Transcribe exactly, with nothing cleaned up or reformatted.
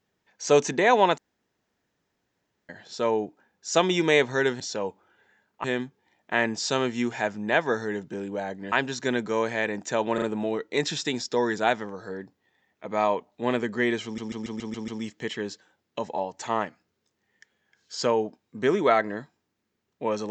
So today I want to. So some of you may have heard of him. So him. And some of you have never heard of Billy Wagner. I'm just going to go ahead and tell one of the more interesting stories I've ever heard about one of the greatest relief pitchers of all time. So Billy Wagner was a